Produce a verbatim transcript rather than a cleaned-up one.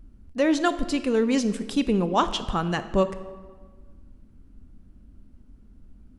There is no particular reason for keeping a watch upon that book.